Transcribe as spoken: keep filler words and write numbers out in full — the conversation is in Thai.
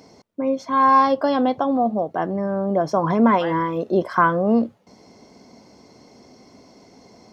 ไม่ใช่ ก็ยังไม่ต้องโมโห แป๊บหนึ่ง เดี๋ยวส่งให้ใหม่ไง อีกครั้ง